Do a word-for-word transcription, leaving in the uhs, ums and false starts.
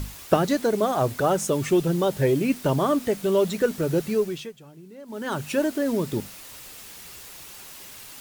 તાજેતરમાં અવકાશ સંશોધનમાં થયેલી તમામ ટેકનોલોજીકલ પ્રગતિઓ વિશે જાણીને મને આશ્ચર્ય થયું હતું.